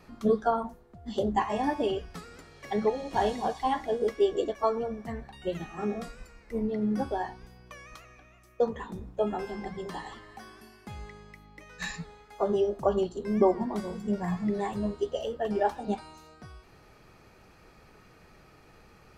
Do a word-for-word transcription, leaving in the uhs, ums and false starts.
nuôi con. Hiện tại á, thì anh cũng phải mỗi tháng phải gửi tiền về cho con nhung ăn học này nọ nữa, nên Nhung rất là tôn trọng tôn trọng chồng mình hiện tại. Còn nhiều còn nhiều chuyện buồn á mọi người, nhưng mà hôm nay Nhung chỉ kể bao nhiêu đó thôi nha.